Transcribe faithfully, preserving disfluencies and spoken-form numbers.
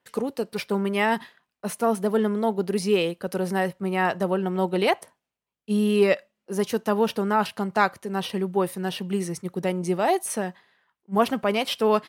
Круто то, что у меня осталось довольно много друзей, которые знают меня довольно много лет, и за счет того, что наш контакт и наша любовь и наша близость никуда не девается, можно понять, что